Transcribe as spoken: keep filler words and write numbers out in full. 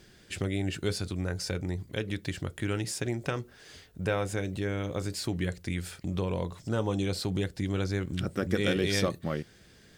és meg én is össze tudnánk szedni együtt is, meg külön is szerintem, de az egy, az egy szubjektív dolog. Nem annyira szubjektív, mert azért... Hát neked elég én, szakmai.